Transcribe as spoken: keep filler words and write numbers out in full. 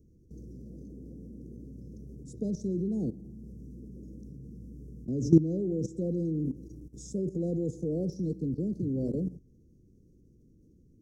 especially tonight. As you know, we're studying safe levels for arsenic in drinking water.